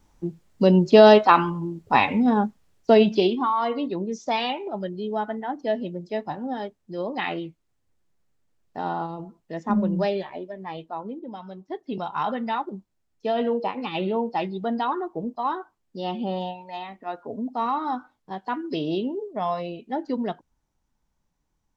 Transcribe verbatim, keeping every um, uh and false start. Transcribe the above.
Mình chơi tầm khoảng ờ, tùy chị thôi, ví dụ như sáng mà mình đi qua bên đó chơi thì mình chơi khoảng ờ, nửa ngày. Ờ, Rồi Ừ. xong mình quay lại bên này, còn nếu như mà mình thích thì mà ở bên đó mình chơi luôn cả ngày luôn, tại vì bên đó nó cũng có nhà hàng nè, rồi cũng có ờ, tắm biển, rồi nói chung là